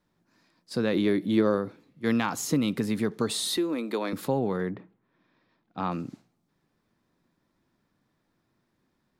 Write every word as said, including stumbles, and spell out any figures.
so that you're you're you're not sinning. Because if you're pursuing going forward, um,